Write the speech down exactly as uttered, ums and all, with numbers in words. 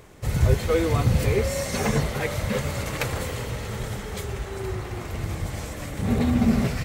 I'll show you one place. Like